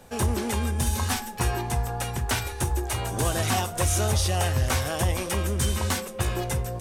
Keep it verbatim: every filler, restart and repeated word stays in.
Wanna have the sunshine.